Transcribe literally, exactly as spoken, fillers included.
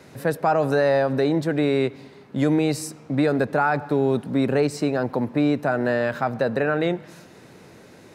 First part of the, of the injury, you miss be on the track to, to be racing and compete and uh, have the adrenaline.